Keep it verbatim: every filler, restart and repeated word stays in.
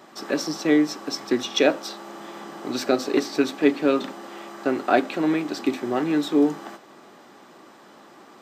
S S Sales, S S Sales Chat und das ganze S S Sales Pack halt. Dann Economy, das geht für Money und so.